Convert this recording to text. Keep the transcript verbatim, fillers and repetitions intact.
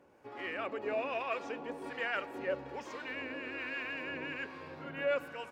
И обнявшись бессмертие ушли. Трескал